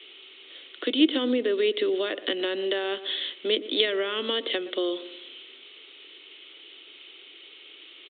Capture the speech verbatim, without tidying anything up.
Could you tell me the way to Wat Ananda Mityarama Temple?